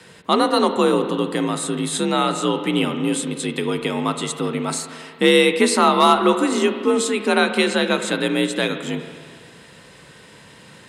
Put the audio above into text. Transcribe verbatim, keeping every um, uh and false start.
あなたの声を届けますリスナーズオピニオン、ニュースについてご意見をお待ちしております。えー、今朝はろくじじゅっぷん過ぎから経済学者で明治大学准